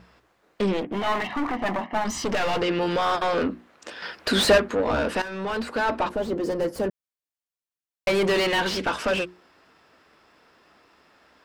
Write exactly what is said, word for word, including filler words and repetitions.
Mm. Non, mais je trouve que c'est important aussi d'avoir des moments euh, tout seul pour... euh, Enfin, moi, en tout cas, parfois, j'ai besoin d'être seule pour gagner de l'énergie. Parfois, je